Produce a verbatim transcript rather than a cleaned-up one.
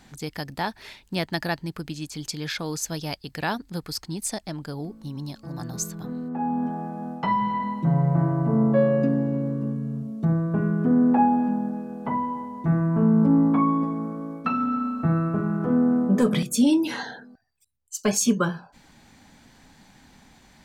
«Где и когда», неоднократный победитель телешоу «Своя игра», выпускница эм гэ у имени Ломоносова. Добрый день. Спасибо